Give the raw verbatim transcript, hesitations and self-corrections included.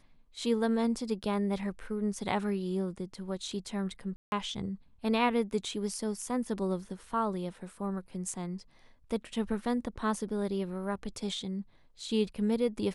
She lamented again that her prudence had ever yielded to what she termed compassion, and added that she was so sensible of the folly of her former consent that to prevent the possibility of a repetition, she had committed the